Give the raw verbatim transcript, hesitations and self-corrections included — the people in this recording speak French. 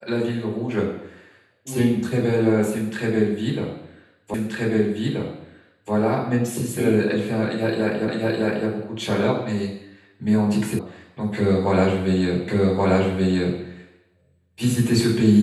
La ville rouge, c'est une Oui. très belle, heu, c'est une très belle ville. C'est une très belle ville. Voilà, même si c'est elle fait un il y a il y a il y a il y a il y a il y a beaucoup de chaleur, mais mais on dit que c'est donc heu, voilà, je vais, heu, que voilà, je vais, heu, visiter ce pays.